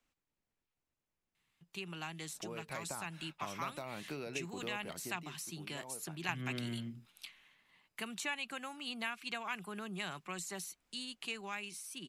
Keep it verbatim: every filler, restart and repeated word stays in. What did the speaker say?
melanda sejumlah kawasan di Pahang, Johor dan Sabah sehingga sembilan pagi ini. Kementerian Ekonomi nafi dakwaan kononnya proses E K Y C